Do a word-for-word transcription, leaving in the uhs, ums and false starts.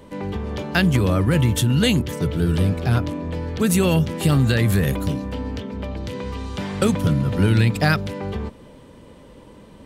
and you are ready to link the BlueLink app with your Hyundai vehicle. Open the BlueLink app